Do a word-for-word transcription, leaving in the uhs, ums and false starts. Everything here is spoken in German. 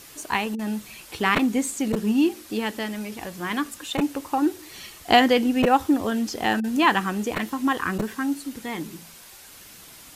eigenen kleinen Distillerie. Die hat er nämlich als Weihnachtsgeschenk bekommen, äh, der liebe Jochen. Und ähm, ja, da haben sie einfach mal angefangen zu brennen.